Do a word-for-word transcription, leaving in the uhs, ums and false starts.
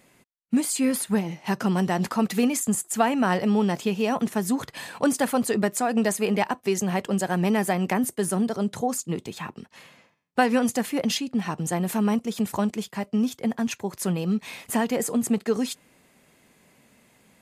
Monsieur Swell, Herr Kommandant, kommt wenigstens zweimal im Monat hierher und versucht, uns davon zu überzeugen, dass wir in der Abwesenheit unserer Männer seinen ganz besonderen Trost nötig haben. Weil wir uns dafür entschieden haben, seine vermeintlichen Freundlichkeiten nicht in Anspruch zu nehmen, zahlt er es uns mit Gerüchten